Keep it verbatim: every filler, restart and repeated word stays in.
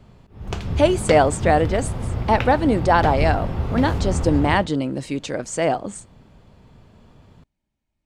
Hey sales strategists! At Revenue dot i o, we're not just imagining the future of sales.